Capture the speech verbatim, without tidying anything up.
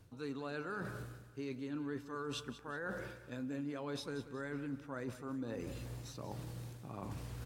The letter, he again refers to prayer, and then he always says, brethren, pray for me. So, uh,